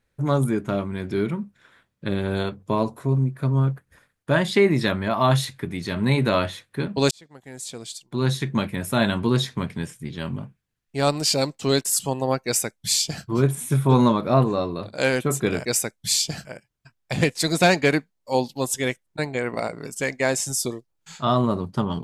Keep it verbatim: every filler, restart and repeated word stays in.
Olmaz diye tahmin ediyorum. Ee, balkon yıkamak. Ben şey diyeceğim ya, A şıkkı diyeceğim. Neydi A şıkkı? Bulaşık makinesi çalıştırmak. Bulaşık makinesi. Aynen, bulaşık makinesi diyeceğim ben. Yanlış abi. Tuvaleti sifonlamak yasakmış. Tuvalet sifonlamak. Allah Allah. Çok Evet, garip. yasakmış. Evet, çünkü sen garip olması gerektiğinden garip abi. Sen gelsin sorun. Anladım, tamam.